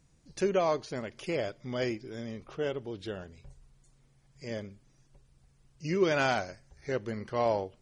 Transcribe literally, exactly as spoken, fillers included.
Two Dogs and a Cat made an incredible journey. And you and I have been called